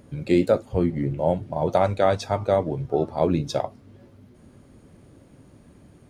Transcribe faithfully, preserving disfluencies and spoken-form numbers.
唔記得去元朗牡丹街參加緩步跑練習